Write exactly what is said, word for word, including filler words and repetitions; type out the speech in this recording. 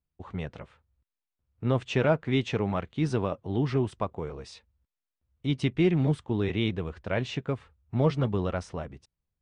метров. Но вчера к вечеру Маркизова лужа успокоилась. И теперь мускулы рейдовых тральщиков можно было расслабить.